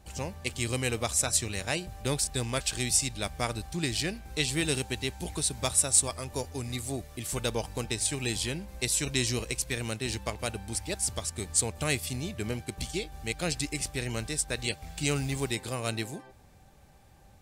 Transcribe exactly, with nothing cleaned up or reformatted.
et qui remet le Barça sur les rails. Donc c'est un match réussi de la part de tous les jeunes et je vais le répéter, pour que ce Barça soit encore au niveau, il faut d'abord compter sur les jeunes et sur des joueurs expérimentés. Je parle pas de Busquets parce que son temps est fini, de même que Piqué, mais quand je dis expérimenté, c'est-à-dire qui ont le niveau des grands rendez-vous.